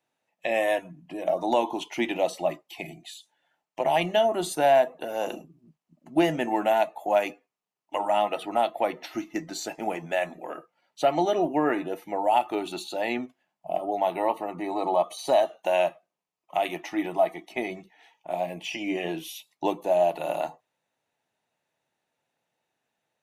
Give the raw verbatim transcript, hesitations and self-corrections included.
and you know, the locals treated us like kings. But I noticed that uh, women were not quite around us. We're not quite treated the same way men were. So I'm a little worried if Morocco is the same. Uh, will my girlfriend be a little upset that I get treated like a king uh, and she is looked at uh,